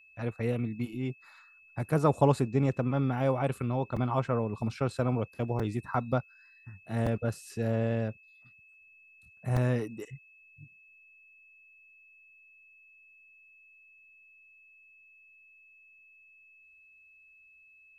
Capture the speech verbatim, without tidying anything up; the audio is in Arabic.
عارف هيعمل بيه ايه هكذا وخلاص، الدنيا تمام معاه، وعارف ان هو كمان عشرة ولا خمستاشر سنة مرتبه هيزيد حبة. آه بس آه آه د-